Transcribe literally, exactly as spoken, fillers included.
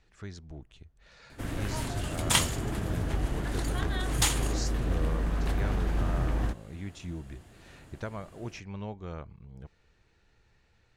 в Фейсбуке. Есть материалы на Ютьюбе. И там очень много